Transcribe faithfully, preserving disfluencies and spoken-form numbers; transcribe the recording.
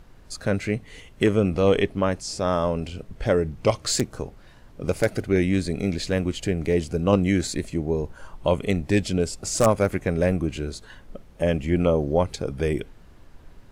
this country, even though it might sound paradoxical. The fact that we're using English language to engage the non-use, if you will, of indigenous South African languages, and you know what they